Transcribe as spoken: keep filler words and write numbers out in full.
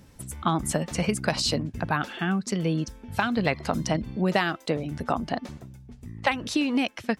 answer to his question about how to lead founder-led content without doing the content. Thank you, Nick, for